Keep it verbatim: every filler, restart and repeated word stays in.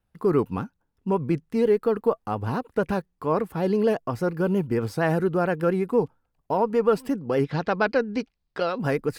को रूपमा, म वित्तीय रेकर्डको अभाव तथा कर फाइलिङलाई असर गर्ने व्यवसायहरूद्वारा गरिएको अव्यवस्थित बहीखाताबाट दिक्क भएको छु।